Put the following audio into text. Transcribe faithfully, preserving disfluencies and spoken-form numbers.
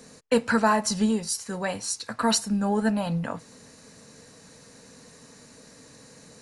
It provides views to the west across the northern end of